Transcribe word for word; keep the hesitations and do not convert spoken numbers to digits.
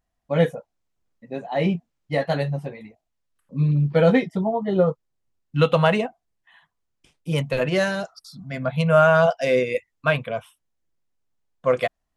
Por eso. Entonces ahí ya tal vez no se vería. Mm, pero sí, supongo que lo, lo tomaría y entraría, me imagino, a eh, Minecraft. Porque